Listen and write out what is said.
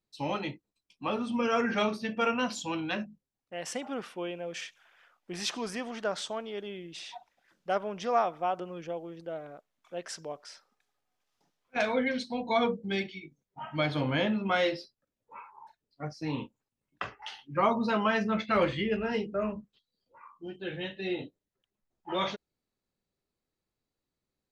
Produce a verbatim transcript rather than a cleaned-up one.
Sony, mas os melhores jogos sempre eram na Sony, né? É, sempre foi, né? Os, os exclusivos da Sony, eles davam de lavada nos jogos da, da Xbox. É, hoje eles concorrem meio que mais ou menos, mas assim, jogos é mais nostalgia, né? Então, muita gente gosta